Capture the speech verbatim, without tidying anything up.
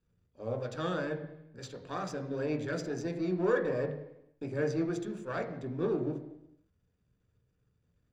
All the time, Mister Possum lay just as if he were dead, because he was too frightened to move.